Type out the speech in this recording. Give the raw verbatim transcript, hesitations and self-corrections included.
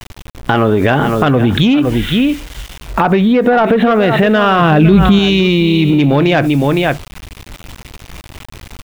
Ανωδικά, ανωδικά, ανωδική, ανωδική. Από εκεί και πέρα πέσαμε σε ένα λούκι μνημόνια, μνημόνια.